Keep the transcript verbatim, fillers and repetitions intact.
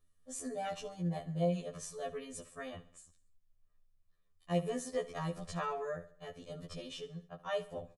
This naturally met many of the celebrities of France. I visited the Eiffel Tower at the invitation of Eiffel.